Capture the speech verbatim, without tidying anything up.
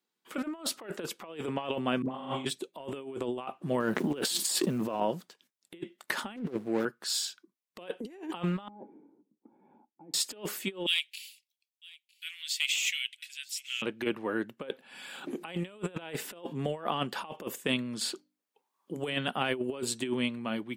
For the most part, that's probably the model my mom used, although with a lot more lists involved. It kind of works, but yeah. I'm not... I still feel like, like I don't want to say should, because that's not a good word, but I know that I felt more on top of things when I was doing my weekly